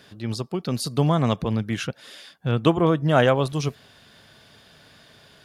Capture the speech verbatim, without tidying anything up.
Дім запитує, це до мене, напевно, більше. Доброго дня, я вас дуже